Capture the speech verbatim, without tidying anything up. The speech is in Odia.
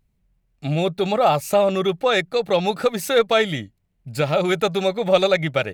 ମୁଁ ତୁମର ଆଶା ଅନୁରୂପ ଏକ ପ୍ରମୁଖ ବିଷୟ ପାଇଲି, ଯାହା ହୁଏତ ତୁମକୁ ଭଲ ଲାଗିପାରେ।